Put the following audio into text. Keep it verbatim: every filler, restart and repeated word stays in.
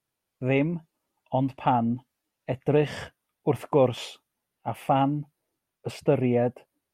Ddim, ond pan, edrych, wrth gwrs, a phan, ystyried,